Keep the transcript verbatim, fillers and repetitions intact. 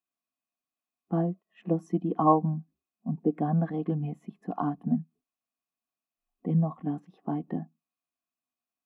Bald schloss sie die Augen und begann regelmäßig zu atmen. Dennoch las ich weiter.